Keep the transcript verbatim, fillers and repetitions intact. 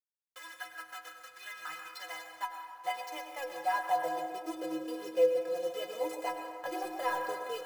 La ricerca guidata dall'Istituto di Fisica e Tecnologia di Mosca ha dimostrato che